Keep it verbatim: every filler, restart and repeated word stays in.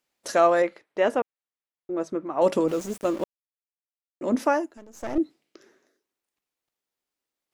Traurig. Der ist aber irgendwas mit dem Auto. Das ist dann ein Unfall, kann das sein?